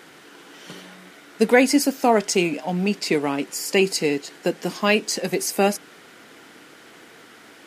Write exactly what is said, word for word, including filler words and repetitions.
The greatest authority on meteorites stated that the height of its first